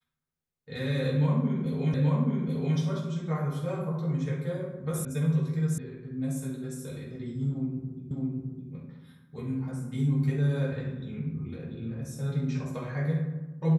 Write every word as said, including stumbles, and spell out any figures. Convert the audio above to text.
آه، المهم المهم وما اشتغلش في شركه واحده، اشتغل في اكتر من شركه، بس زي ما انت قلت كده الناس اللي لسه الاداريين وال- والمحاسبين وكده ال- ال- السالري مش افضل حاجه.